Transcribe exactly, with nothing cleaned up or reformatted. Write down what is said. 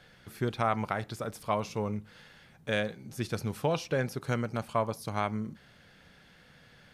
geführt haben, reicht es als Frau schon, äh, sich das nur vorstellen zu können, mit einer Frau was zu haben.